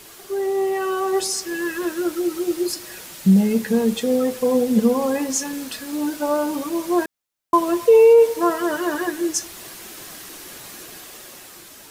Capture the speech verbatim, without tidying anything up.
we ourselves make a joyful noise unto the Lord, for he lands.